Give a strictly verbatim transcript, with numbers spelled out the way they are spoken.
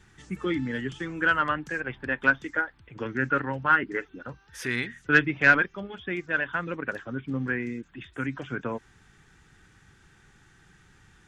Y mira, yo soy un gran amante de la historia clásica, en concreto Roma y Grecia, ¿no? Sí. Entonces dije, a ver cómo se dice Alejandro, porque Alejandro es un nombre histórico, sobre todo